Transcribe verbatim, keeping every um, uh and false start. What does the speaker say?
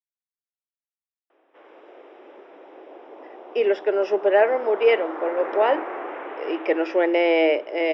Y los que nos superaron murieron, con lo cual, y que no suene